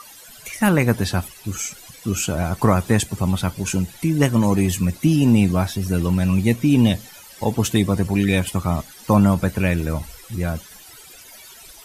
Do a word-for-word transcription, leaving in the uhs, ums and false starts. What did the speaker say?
Τι θα λέγατε σε αυτούς τους ακροατές που θα μας ακούσουν? Τι δεν γνωρίζουμε, τι είναι οι βάσεις δεδομένων, γιατί είναι, όπως το είπατε πολύ εύστοχα, το νέο πετρέλαιο? Για